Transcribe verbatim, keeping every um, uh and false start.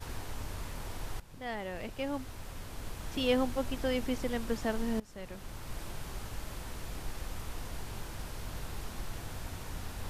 Claro, es que es un, sí, es un poquito difícil empezar desde cero.